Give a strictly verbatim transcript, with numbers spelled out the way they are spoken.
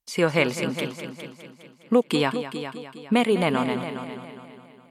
Sio Helsinki. Lukija Meri Nenonen.